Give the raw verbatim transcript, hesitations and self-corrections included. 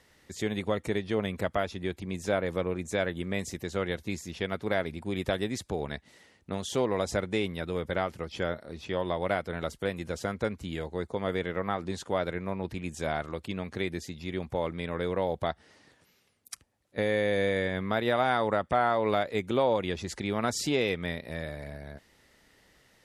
di qualche regione incapace di ottimizzare e valorizzare gli immensi tesori artistici e naturali di cui l'Italia dispone. Non solo la Sardegna, dove peraltro ci, ha, ci ho lavorato nella splendida Sant'Antioco, è come avere Ronaldo in squadra e non utilizzarlo. Chi non crede si giri un po' almeno l'Europa. Eh, Maria Laura, Paola e Gloria ci scrivono assieme. Eh,